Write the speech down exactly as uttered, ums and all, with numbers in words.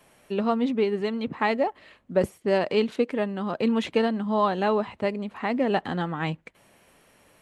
اللي هو مش بيلزمني بحاجة. بس ايه الفكرة ان هو ايه المشكلة ان هو لو احتاجني في حاجة، لا انا معاك.